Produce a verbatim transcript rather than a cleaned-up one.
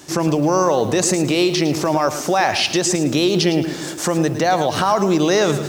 from the world, disengaging from our flesh, disengaging from the devil? How do we live